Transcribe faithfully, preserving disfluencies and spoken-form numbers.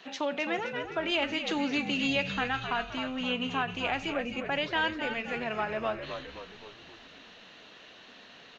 छोटे में ना मैं बड़ी ऐसे चूजी थी कि ये खाना खाती हूँ ये नहीं खाती, ऐसी बड़ी थी, परेशान थे मेरे से घर वाले बहुत।